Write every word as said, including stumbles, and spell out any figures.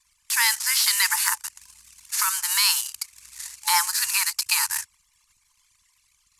Transition never happened from the maid, and we couldn't get it together.